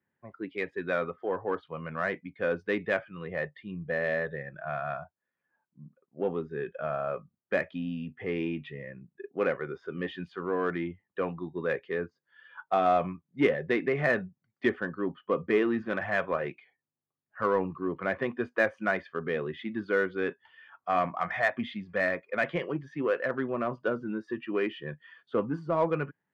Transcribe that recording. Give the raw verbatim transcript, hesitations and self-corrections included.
technically can't say that are the four horsewomen, right? Because they definitely had Team Bad and uh, what was it? Uh, Becky, Paige, and whatever, the submission sorority. Don't Google that, kids. Um, yeah, they, they had different groups, but Bayley's going to have like her own group. And I think this that's nice for Bayley. She deserves it. Um, I'm happy she's back, and I can't wait to see what everyone else does in this situation. So if this is all going to be